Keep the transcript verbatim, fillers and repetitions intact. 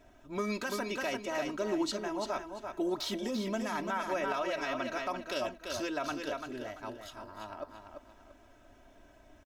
มึงก็สนิทไก่แจ้มึงก็รู้ใช่ไหมว่าแบบกูคิดเรื่องนี้มานานมากเว้ยแล้วยังไงมันก็ต้องเกิดขึ้นแล้วมันเกิดขึ้นแล้วครับ